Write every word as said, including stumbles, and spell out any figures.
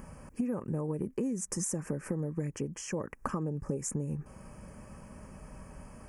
You don't know what it is to suffer from a wretched, short, commonplace name.